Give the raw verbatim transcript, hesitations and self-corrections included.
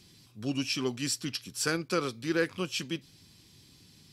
budući logistički centar, direktno će biti